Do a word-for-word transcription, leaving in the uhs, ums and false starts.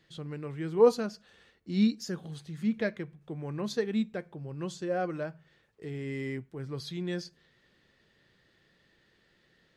son menos riesgosas y se justifica que como no se grita, como no se habla, eh, pues los cines